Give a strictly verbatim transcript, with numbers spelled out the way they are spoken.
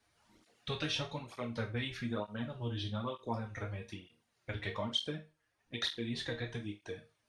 Tot això confronta bé i fidelment amb l'original al qual em remeti, perquè conste, expedisc aquest edicte.